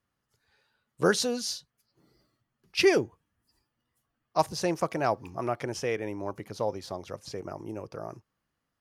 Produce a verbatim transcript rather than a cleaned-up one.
versus Chew off the same fucking album. I'm not going to say it anymore because all these songs are off the same album. You know what they're on.